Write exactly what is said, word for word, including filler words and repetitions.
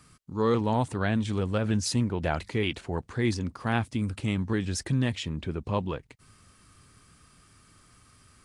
Royal author Angela Levin singled out Kate for praise in crafting the Cambridge's connection to the public.